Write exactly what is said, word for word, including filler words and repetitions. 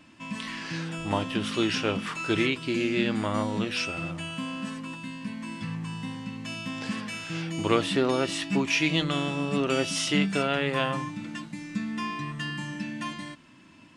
Мать, услышав крики малыша, бросилась в пучину, рассекая